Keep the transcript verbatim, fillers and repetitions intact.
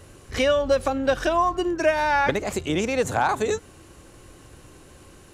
Gilde van de Gulden Draak. Ben ik echt de enige die dit raar vindt?